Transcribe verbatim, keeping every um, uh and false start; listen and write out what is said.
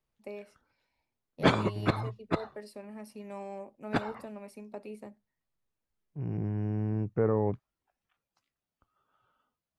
Entonces, y a mí ese tipo de personas así no, no me gustan, no me simpatizan. Mm, pero